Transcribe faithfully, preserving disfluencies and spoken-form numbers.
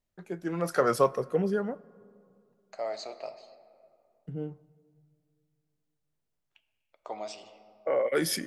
Que tiene unas cabezotas. ¿Cómo se llama? Cabezotas. Ujú. ¿Cómo así? Ay, sí.